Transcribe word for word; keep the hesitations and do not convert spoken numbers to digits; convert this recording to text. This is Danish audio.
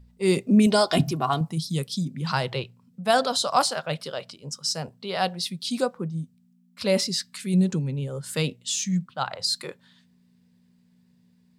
øh, mindede rigtig meget om det hierarki, vi har i dag. Hvad der så også er rigtig, rigtig interessant, det er, at hvis vi kigger på de klassisk kvindedominerede fag, sygeplejerske,